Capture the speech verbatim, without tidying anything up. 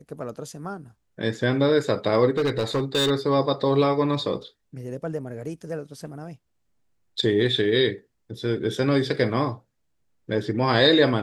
que para la otra semana. Ese anda desatado ahorita que está soltero, se va para todos lados con nosotros. Me diré para el de Margarita de la otra semana, ¿ves? Sí, sí. Ese, ese no dice que no. Le decimos a él y a